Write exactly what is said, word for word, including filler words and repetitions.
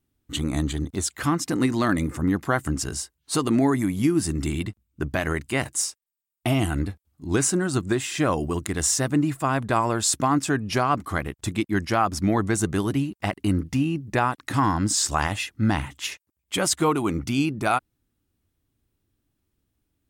engine is constantly learning from your preferences, so the more you use Indeed, the better it gets. And listeners of this show will get a seventy-five dollars sponsored job credit to get your jobs more visibility at Indeed.com slash match. Just go to Indeed.